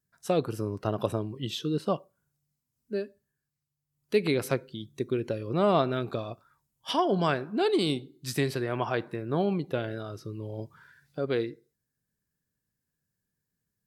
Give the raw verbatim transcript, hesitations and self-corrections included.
サークルズの田中さんも一緒でさ、で、テケがさっき言ってくれたような、なんか、は、お前、何自転車で山入ってんのみたいな、その、やっぱり、